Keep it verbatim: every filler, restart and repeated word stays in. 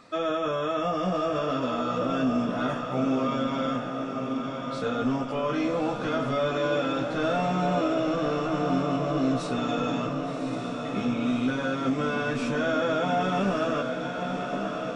سنقرئك فلا تنسى إلا ما شاء